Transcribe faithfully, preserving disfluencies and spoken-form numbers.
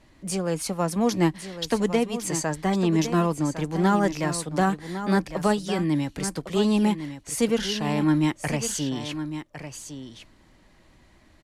делает все возможное, чтобы добиться создания Международного трибунала для суда над военными преступлениями, совершаемыми Россией.